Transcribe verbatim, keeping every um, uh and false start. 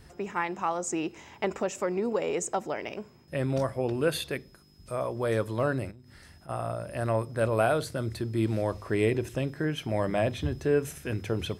behind policy and push for new ways of learning. A more holistic uh, way of learning uh, and uh, that allows them to be more creative thinkers, more imaginative in terms of